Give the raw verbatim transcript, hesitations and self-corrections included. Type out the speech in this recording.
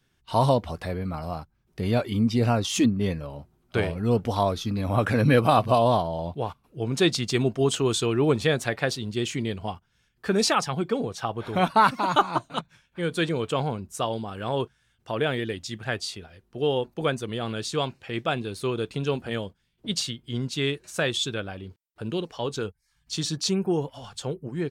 好好跑台北马的话，得要迎接他的训练哦。对、哦，如果不好好训练的话，可能没有办法跑好哦。哇，我们这集节目播出的时候，如果你现在才开始迎接训练的话，可能下场会跟我差不多。因为最近我状况很糟嘛，然后跑量也累积不太起来。不过不管怎么样呢，希望陪伴着所有的听众朋友一起迎接赛事的来临。很多的跑者其实经过哇，从五月